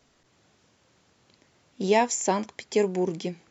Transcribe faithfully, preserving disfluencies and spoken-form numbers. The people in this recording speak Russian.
я в санкт петербурге